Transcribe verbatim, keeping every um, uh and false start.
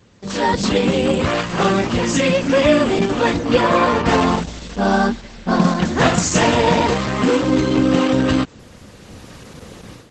Touch me, or can see clearly when you're gone. Uh, uh, I said, ooh.